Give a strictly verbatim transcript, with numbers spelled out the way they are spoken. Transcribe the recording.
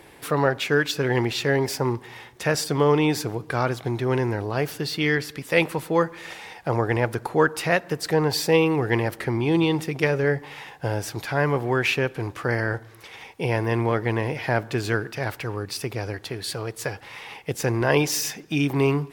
from our church that are going to be sharing some testimonies of what God has been doing in their life this year to be thankful for. And we're going to have the quartet that's going to sing. We're going to have communion together, uh, some time of worship and prayer. And then we're going to have dessert afterwards together too. So it's a, it's a nice evening.